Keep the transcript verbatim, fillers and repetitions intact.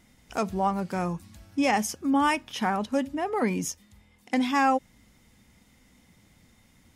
of long ago. Yes, my childhood memories. And how